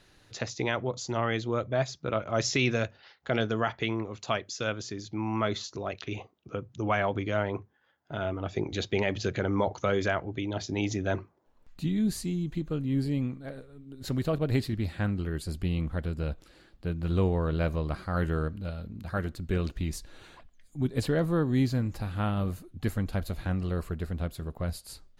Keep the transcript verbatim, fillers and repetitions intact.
testing out what scenarios work best. But I, I see the kind of the wrapping of type services most likely the, the way I'll be going. Um, and I think just being able to kind of mock those out will be nice and easy then. Do you see people using, uh, so we talked about H T T P handlers as being part of the, the, the lower level, the harder, uh, the harder to build piece. Would, is there ever a reason to have different types of handler for different types of requests?